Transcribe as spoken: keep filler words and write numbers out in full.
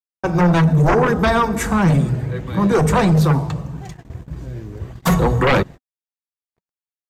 on that glory bound train. I'm going to do a train song. Don't break.